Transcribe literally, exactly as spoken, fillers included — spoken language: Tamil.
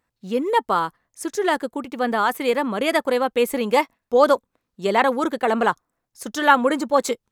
என்னப்பா சுற்றுலாக்கு கூட்டிட்டு வந்த ஆசிரியர மரியாதை குறைவா பேசுறீங்க? போதும், எல்லாரும் ஊருக்கு கெளம்பலாம். சுற்றுலா முடிஞ்சு போச்சு.